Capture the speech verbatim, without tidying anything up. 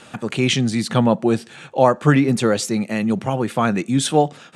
applications he's come up with are pretty interesting, and you'll probably find it useful.